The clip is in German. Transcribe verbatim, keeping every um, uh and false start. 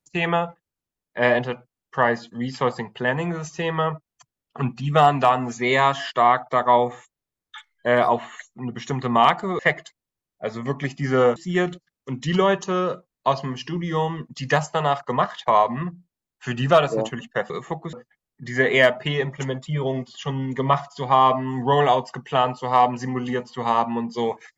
Systeme, äh, Enterprise Resourcing Planning Systeme, und die waren dann sehr stark darauf, äh, auf eine bestimmte Marke Effekt. Also wirklich diese, und die Leute aus dem Studium, die das danach gemacht haben, für die war das ja. natürlich perfekt Fokus, diese E R P-Implementierung schon gemacht zu haben, Rollouts geplant zu haben, simuliert zu haben und so.